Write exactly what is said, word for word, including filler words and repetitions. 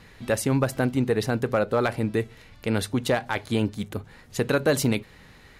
Invitación bastante interesante para toda la gente que nos escucha aquí en Quito. Se trata del cine